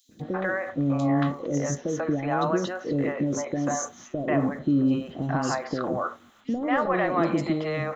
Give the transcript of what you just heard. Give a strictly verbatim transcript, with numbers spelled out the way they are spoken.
and as a sociologist, it makes sense that would be a high score. Now what I want you to do